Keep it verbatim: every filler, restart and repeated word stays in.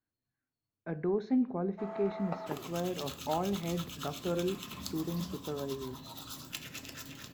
A docent qualification is required of all head doctoral student supervisors.